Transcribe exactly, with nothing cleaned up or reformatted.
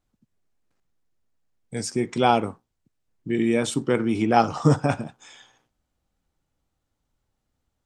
Es que, claro, vivía súper vigilado.